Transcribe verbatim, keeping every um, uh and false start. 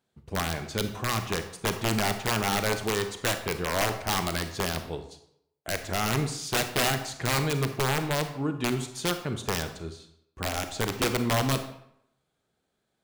Plans and projects that do not turn out as we expected are all common examples. At times, setbacks come in the form of reduced circumstances. Perhaps at a given moment,